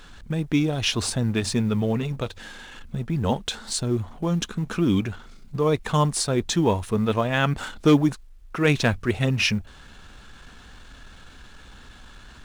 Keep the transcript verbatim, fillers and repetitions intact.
Maybe I shall send this in the morning, but maybe not, so won't conclude, though I can't say too often that I am, though with great apprehension.